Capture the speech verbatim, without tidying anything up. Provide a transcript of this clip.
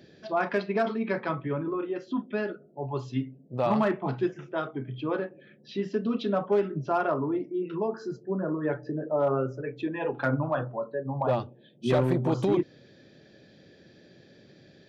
a câștigat Liga Campionilor, e super obosit, da. Nu mai poate să stea pe picioare și se duce înapoi în țara lui, în loc să spune lui acțiune, uh, selecționerul că nu mai poate, nu mai da. Și ar fi putut